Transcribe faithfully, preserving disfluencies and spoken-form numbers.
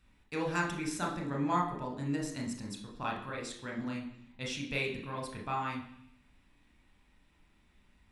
"It will have to be something remarkable in this instance," replied Grace grimly, as she bade the girls goodbye.